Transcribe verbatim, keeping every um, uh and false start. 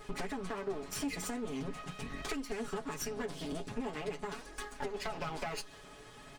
执政大陆七十三年，政权合法性问题越来越大。共产党在